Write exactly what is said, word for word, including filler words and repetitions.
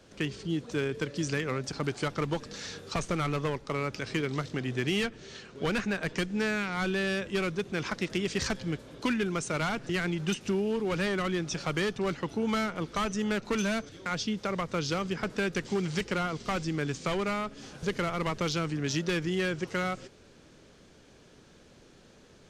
كيفية تركيز الهيئة على الانتخابات في أقرب وقت، خاصة على ضوء القرارات الأخيرة للمحكمة الإدارية. ونحن أكدنا على إرادتنا الحقيقية في ختم كل المسارات، يعني الدستور والهيئة العليا للانتخابات والحكومة القادمة كلها عشية أربعة عشر جانفي، حتى تكون الذكرى القادمة للثورة ذكرى أربعة عشر جانفي المجيدة هذه ذكرى